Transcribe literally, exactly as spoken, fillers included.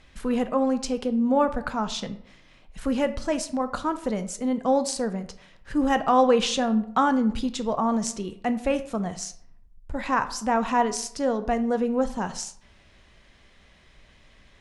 If we had only taken more precaution, if we had placed more confidence in an old servant who had always shown unimpeachable honesty and faithfulness, perhaps thou hadst still been living with us.